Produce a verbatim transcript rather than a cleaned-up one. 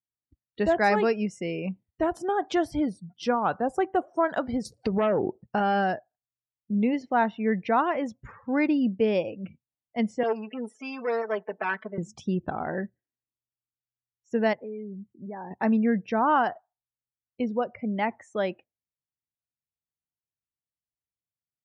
Describe like, what you see. That's not just his jaw. That's like the front of his throat. Uh, newsflash, your jaw is pretty big. And so you can see where like the back of his teeth are. So that is, yeah. I mean, your jaw is what connects like